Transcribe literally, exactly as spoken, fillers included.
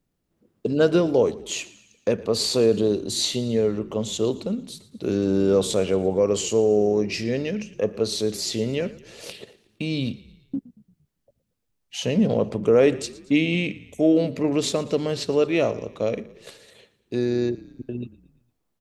Na Deloitte é para ser Senior Consultant, eh, ou seja, eu agora sou Junior, é para ser Senior, e sim, é um upgrade e com progressão também salarial, ok? Eh,